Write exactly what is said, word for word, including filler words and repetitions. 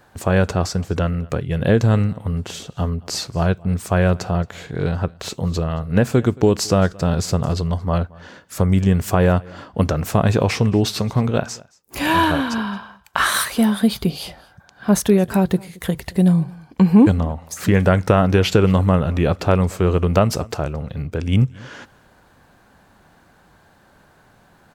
Feiertag sind wir dann bei ihren Eltern und am zweiten Feiertag äh, hat unser Neffe Geburtstag, da ist dann also nochmal Familienfeier und dann fahre ich auch schon los zum Kongress. Ach ja, richtig. Hast du ja Karte gekriegt, genau. Mhm. Genau. Vielen Dank da an der Stelle nochmal an die Abteilung für Redundanzabteilung in Berlin.